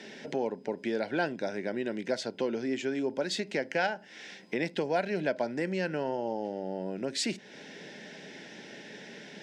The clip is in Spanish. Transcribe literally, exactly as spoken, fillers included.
Por, por Piedras Blancas, de camino a mi casa todos los días, yo digo, parece que acá, en estos barrios, la pandemia no, no existe.